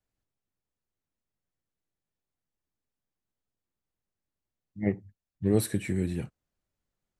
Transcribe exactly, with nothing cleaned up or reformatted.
Oui, je vois ce que tu veux dire.